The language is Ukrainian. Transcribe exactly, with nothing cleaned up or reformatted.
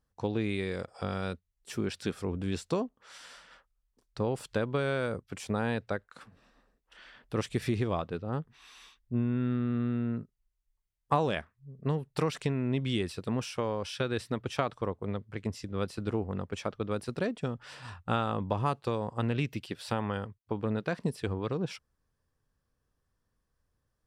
коли е, чуєш цифру в двісті, то в тебе починає так трошки фігівати, так? Але, ну, трошки не б'ється, тому що ще десь на початку року, наприкінці двадцять другого, на початку двадцять третього, багато аналітиків саме по бронетехніці говорили, що